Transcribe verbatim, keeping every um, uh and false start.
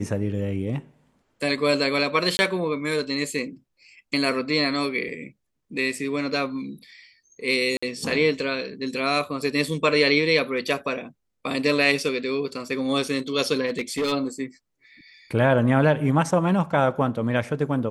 y salir de ahí, ¿eh? Tal cual, tal cual. Aparte ya como que medio lo tenés en, en la rutina, ¿no? Que, de decir, bueno, ta, eh, salir del, tra- del trabajo, no sé, tenés un par de días libres y aprovechás para, para meterle a eso que te gusta, no sé, como es en tu caso la detección, decís. Claro, ni hablar. Y más o menos cada cuánto. Mira, yo te cuento,